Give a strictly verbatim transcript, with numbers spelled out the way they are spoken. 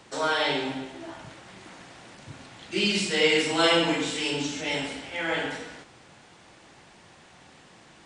Lang. These days, language seems transparent